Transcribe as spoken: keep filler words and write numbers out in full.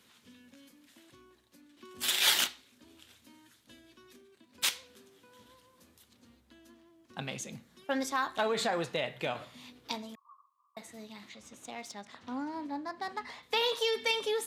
Amazing. From the top. I wish I was dead. Go. And the best actress is Sarah Styles. Thank you, thank you